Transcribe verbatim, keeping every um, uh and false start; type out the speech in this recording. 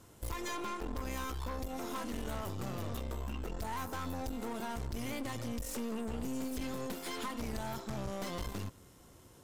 Fanya mambo yako uhadilo. Baba Mungu napenda jinsi ulivyo hadi roho.